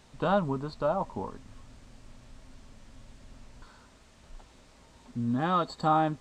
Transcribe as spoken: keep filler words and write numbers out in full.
done with this dial cord. Now it's time